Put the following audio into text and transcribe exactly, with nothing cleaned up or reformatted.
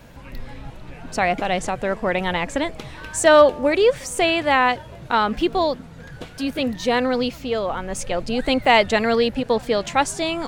Sorry, I thought I stopped the recording on accident. So where do you say that um, people, do you think generally feel on this scale? Do you think that generally people feel trusting,